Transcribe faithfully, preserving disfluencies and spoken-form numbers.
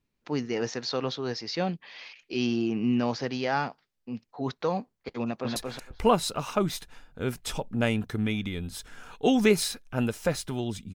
pues debe ser solo su decisión y no sería justo que una persona... Plus a host of top-name comedians. All this and the festival's